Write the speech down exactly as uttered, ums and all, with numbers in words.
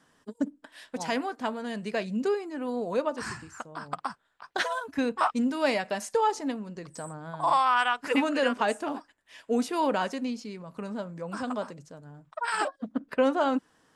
어. 잘못하면은 네가 인도인으로 오해받을 수도 있어. 그 인도에 약간 수도하시는 분들 어, 있잖아. 알아. 그림 그분들은 바이터 그려줬어. 오쇼 라즈니시 막 그런 사람 명상가들 있잖아. 그런 사람